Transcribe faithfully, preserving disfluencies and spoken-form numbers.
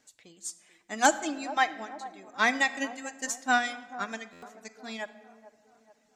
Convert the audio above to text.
piece. Another thing you might want to do, I'm not going to do it this time, I'm going to go for the cleanup